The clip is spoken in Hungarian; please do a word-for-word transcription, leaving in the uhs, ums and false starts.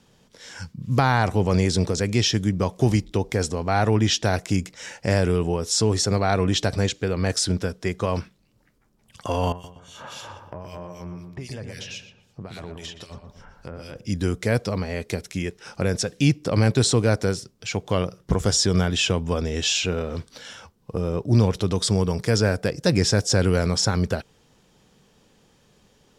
Bárhova nézünk az egészségügybe, a Covidtól kezdve a várólistákig erről volt szó, hiszen a várólistáknál is például megszüntették a, a, a tényleges várólista időket, amelyeket kiírt a rendszer. Itt a mentőszolgálat ez sokkal professzionálisabban és unortodox módon kezelte. Itt egész egyszerűen a számítás